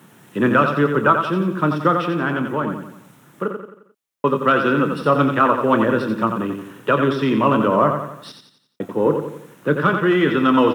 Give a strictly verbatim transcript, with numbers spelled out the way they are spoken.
in industrial production, construction, and employment. But for the president of the Southern California Edison Company, W C Mullendorf, I quote, "The country is in the most